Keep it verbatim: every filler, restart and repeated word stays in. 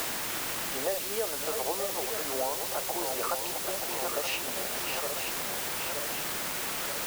Les navires ne peuvent remonter plus loin à cause des rapides de la Chine.